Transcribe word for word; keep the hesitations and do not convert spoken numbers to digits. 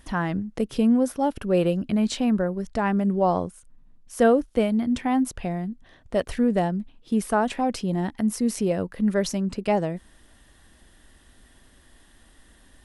time, the king was left waiting in a chamber with diamond walls, so thin and transparent that through them he saw Troutina and Soussio conversing together.